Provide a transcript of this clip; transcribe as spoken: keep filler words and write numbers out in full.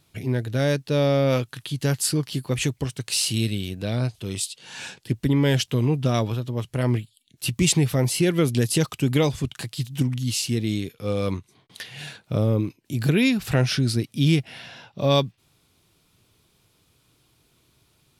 Иногда это какие-то отсылки к вообще просто к серии, да, то есть ты понимаешь, что, ну да, вот это вот прям типичный фан-сервис для тех, кто играл в вот какие-то другие серии э, э, игры, франшизы, и э,